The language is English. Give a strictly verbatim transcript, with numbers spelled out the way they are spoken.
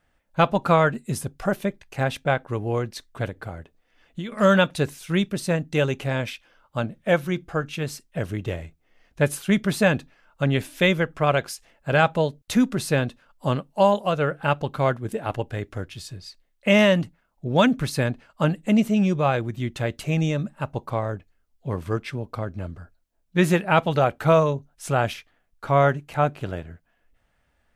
Apple Card is the perfect cashback rewards credit card. You earn up to three percent daily cash on every purchase every day. That's three percent on your favorite products at Apple, two percent on all other Apple Card with Apple Pay purchases, and one percent on anything you buy with your titanium Apple Card or virtual card number. Visit apple.co slash card calculator.